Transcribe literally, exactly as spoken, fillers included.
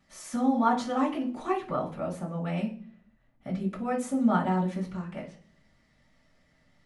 so much that I can quite well throw some away." And he poured some mud out of his pocket.